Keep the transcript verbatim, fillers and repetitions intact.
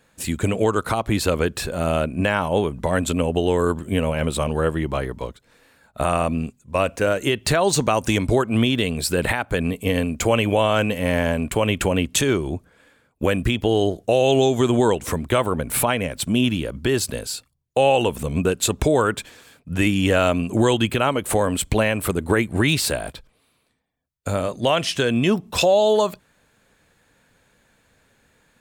You can order copies of it uh, now at Barnes and Noble or, you know, Amazon, wherever you buy your books. Um, but uh, it tells about the important meetings that happen in twenty-one and twenty twenty-two when people all over the world, from government, finance, media, business, all of them that support the um, World Economic Forum's plan for the Great Reset, uh, launched a new call of